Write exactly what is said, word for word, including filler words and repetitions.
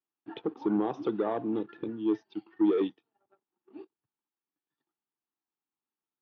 It took the master gardener ten years to create.